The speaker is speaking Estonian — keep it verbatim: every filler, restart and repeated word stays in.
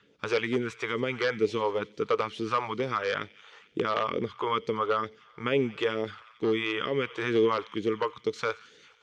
aga see oli kindlasti ka mängija enda soov, et ta tahab seda sammu teha ja, ja noh, kui võtame ka mängija kui ameti seisukohalt, kui sul pakutakse